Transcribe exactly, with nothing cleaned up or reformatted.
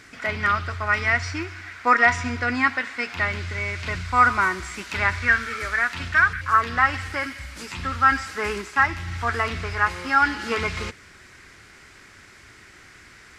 Naoto Kobayashi por la sintonía perfecta entre performance y creación videográfica, a Lifestyle Disturbance de Insight por la integración y el equilibrio.